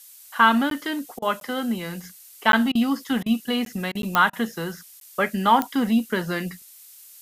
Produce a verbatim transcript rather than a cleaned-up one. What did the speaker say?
Hamilton quaternions can be used to replace many matrices, but not to represent